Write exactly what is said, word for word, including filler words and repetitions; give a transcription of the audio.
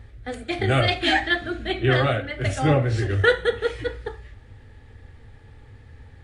I was gonna no. say, I don't think You're that's right. mythical. It's not mythical.